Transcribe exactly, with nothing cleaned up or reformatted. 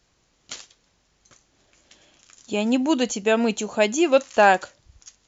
я не буду тебя мыть уходи вот так